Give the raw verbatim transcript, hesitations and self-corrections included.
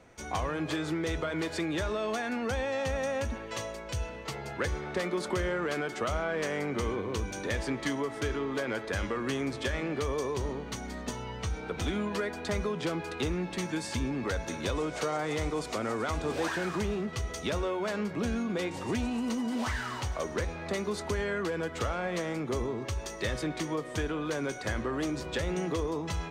Orange is made by mixing yellow and red. Rectangle, square, and a triangle, dancing to a fiddle and a tamborine's jangle. The blue rectangle jumped into the scene, grabbed the yellow triangle, spun around till they turned green. Yellow and blue make green. A rectangle, square, and a triangle, dancing to a fiddle and the tamborine's jangle.